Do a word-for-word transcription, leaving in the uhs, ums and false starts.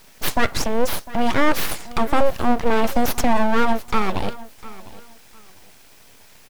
sections, we asked event organisers to arrive early.